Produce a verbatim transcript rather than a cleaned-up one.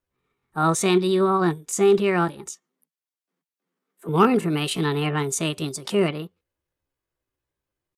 All same to you all and same to your audience. For more information on airline safety and security,